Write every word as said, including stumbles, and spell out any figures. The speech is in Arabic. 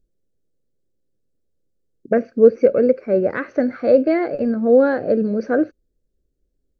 بس بصي اقولك حاجة، احسن حاجة ان هو المسلسل